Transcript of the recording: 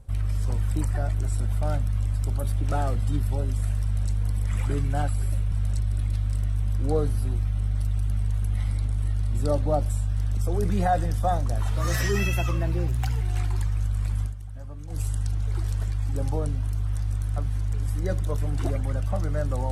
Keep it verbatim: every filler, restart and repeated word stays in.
Sofika na Safani, Skopatu kibao, D-Voice, Benas, Wozu, Zero Bucks. So we be having fun, guys. Kwa sababu ni saa kumi na mbili. Never miss Kigamboni. I've sija kuperform Kigamboni. I can't remember what